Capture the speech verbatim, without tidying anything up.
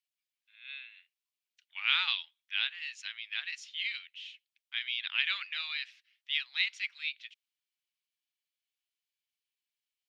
Mm. Wow, that is, I mean, that is huge. I mean, I don't know if the Atlantic League